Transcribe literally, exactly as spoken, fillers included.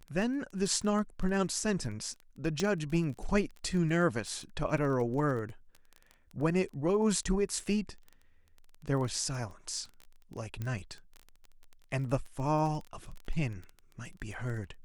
Then the Snark pronounced sentence, the judge being quite too nervous to utter a word. When it rose to its feet, there was silence, like night, and the fall of a pin might be heard.